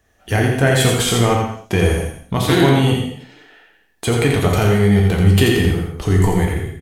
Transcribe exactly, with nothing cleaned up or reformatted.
やりたい職種があって、まあ、そこに条件とかタイミングによっては未経験で飛び込める